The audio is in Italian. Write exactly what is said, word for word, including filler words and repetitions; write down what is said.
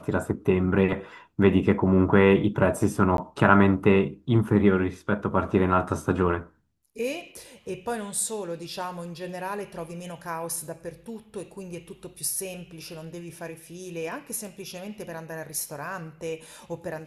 da settembre, vedi che comunque i prezzi sono chiaramente inferiori rispetto a partire in alta stagione. E, e poi non solo, diciamo, in generale trovi meno caos dappertutto e quindi è tutto più semplice, non devi fare file, anche semplicemente per andare al ristorante o per